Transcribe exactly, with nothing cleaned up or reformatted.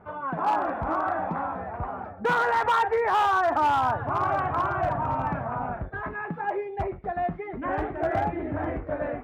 दुगलेबाजी हाय हाय, तानाशाही नहीं चलेगी, नहीं चलेगी, नहीं चलेगी।